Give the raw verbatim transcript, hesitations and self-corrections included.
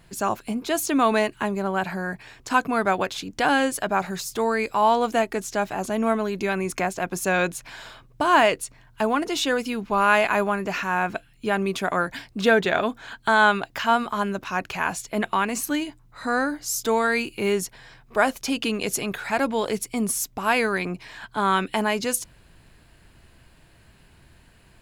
herself. In just a moment, I'm going to let her talk more about what she does, about her story, all of that good stuff as I normally do on these guest episodes. But I wanted to share with you why I wanted to have Jan Mitra, or Jojo, um, come on the podcast. And honestly, her story is breathtaking. It's incredible. It's inspiring. Um, and I just...